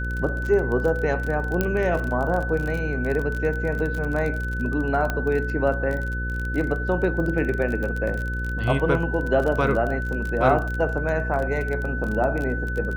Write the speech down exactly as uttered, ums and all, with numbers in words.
बच्चे हो जाते हैं अपने आप, उनमें हमारा कोई नहीं, मेरे बच्चे अच्छे हैं तो इसमें मैं मतलब ना तो कोई अच्छी बात है, ये बच्चों पे खुद पे डिपेंड करता है। अपन उनको ज्यादा समझा नहीं समझते, आज का समय ऐसा आ गया है कि अपन समझा भी नहीं सकते।